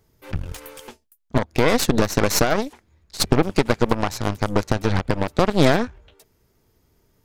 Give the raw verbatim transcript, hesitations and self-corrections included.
Oke, sudah selesai. Sebelum kita ke pemasangan kabel charger H P motornya,